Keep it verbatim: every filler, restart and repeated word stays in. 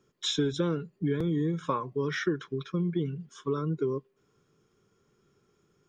此战源于法国试图吞并弗兰德。